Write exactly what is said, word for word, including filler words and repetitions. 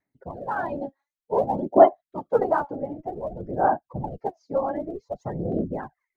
online, comunque tutto legato ovviamente al mondo della comunicazione, dei social media